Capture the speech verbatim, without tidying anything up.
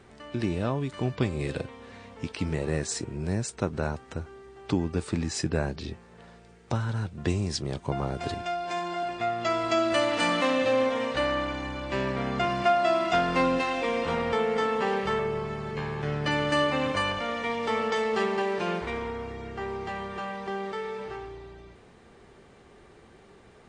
leal e companheira, e que merece, nesta data, toda a felicidade. Parabéns, minha comadre!